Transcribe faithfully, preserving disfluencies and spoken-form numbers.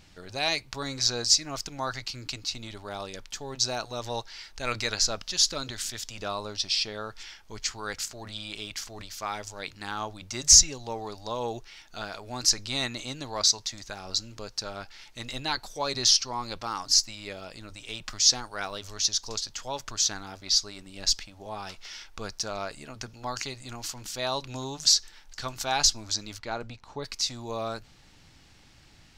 That brings us, you know, if the market can continue to rally up towards that level, that'll get us up just under fifty dollars a share, which we're at forty-eight forty-five right now. We did see a lower low uh, once again in the Russell two thousand, but uh, and, and not quite as strong a bounce. The uh, you know the eight percent rally versus close to twelve percent obviously in the S P Y. But uh, you know the market, you know, from failed moves come fast moves, and you've got to be quick to uh,